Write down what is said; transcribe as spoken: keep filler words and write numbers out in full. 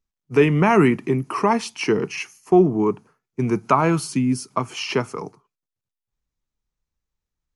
They married in Christchurch, Fulwood, in the Diocese of Sheffield.